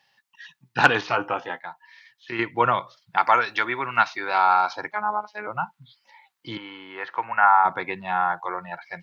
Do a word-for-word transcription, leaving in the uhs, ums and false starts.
dar el salto hacia acá. Sí, bueno, aparte, yo vivo en una ciudad cercana a Barcelona y es como una pequeña colonia argentina.